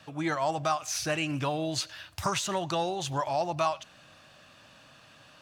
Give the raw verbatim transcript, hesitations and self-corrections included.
We are all about setting goals, personal goals. We're all about